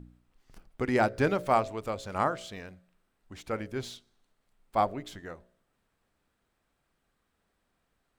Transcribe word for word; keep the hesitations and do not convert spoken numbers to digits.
But he identifies with us in our sin. We studied this five weeks ago.